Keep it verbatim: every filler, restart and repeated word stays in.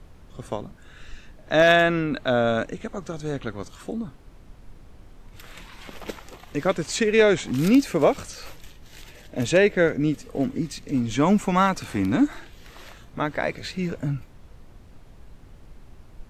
gevallen. En uh, ik heb ook daadwerkelijk wat gevonden. Ik had dit serieus niet verwacht. En zeker niet om iets in zo'n formaat te vinden. Maar kijk eens hier een